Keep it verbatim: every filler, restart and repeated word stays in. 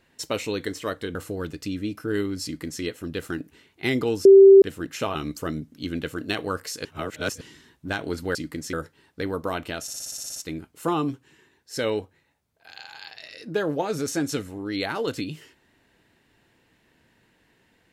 specially constructed for the T V crews. You can see it from different angles, different shots um, from even different networks. That was where you can see where they were broadcasting from. So uh, there was a sense of reality